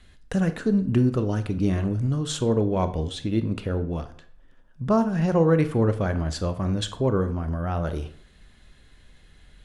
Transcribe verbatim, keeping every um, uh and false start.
that I couldn't do the like again with no sort of wobbles, he didn't care what. But I had already fortified myself on this quarter of my morality.